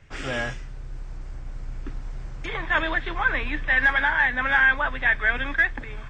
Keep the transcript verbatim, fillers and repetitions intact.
Yeah. You didn't tell me what you wanted. You said number nine. Number nine what? We got grilled and crispy.